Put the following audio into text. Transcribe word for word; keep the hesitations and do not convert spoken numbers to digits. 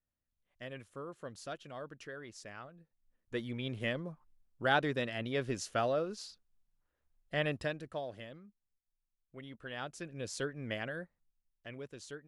and infer from such an arbitrary sound that you mean him rather than any of his fellows, and intend to call him when you pronounce it in a certain manner and with a certain